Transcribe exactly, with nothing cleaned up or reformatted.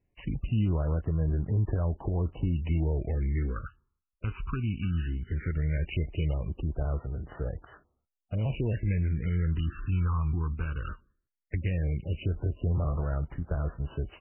C P U, I recommend an Intel Core two Duo or newer. That's pretty easy considering that chip came out in two thousand six. I also recommend an A M D Phenom or better. Again, a chip that came out around two thousand six